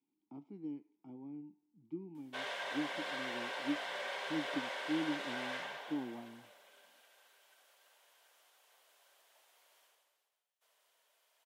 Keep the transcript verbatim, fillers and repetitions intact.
After that, I want do my graphic novel, which has been trailing around for a while.